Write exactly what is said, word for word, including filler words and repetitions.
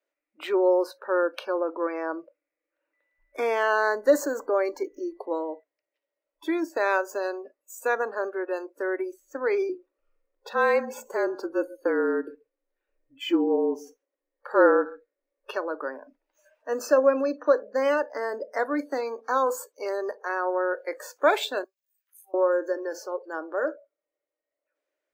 joules per kilogram. And this is going to equal two thousand seven hundred thirty-three times ten to the third joules per kilogram. And so when we put that and everything else in our expression for the Nusselt number,